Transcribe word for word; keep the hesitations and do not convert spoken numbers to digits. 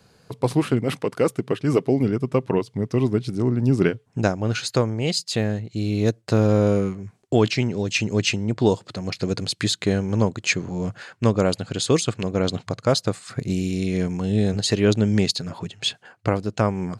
Послушали наш подкаст и пошли заполнили этот опрос. Мы тоже, значит, сделали не зря. Да, мы на шестом месте, и это очень-очень-очень неплохо, потому что в этом списке много чего, много разных ресурсов, много разных подкастов, и мы на серьезном месте находимся. Правда, там